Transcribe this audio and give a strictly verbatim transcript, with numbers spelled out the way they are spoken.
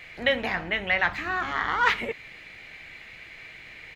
หนึ่งแถมหนึ่งเลยล่ะค่ะ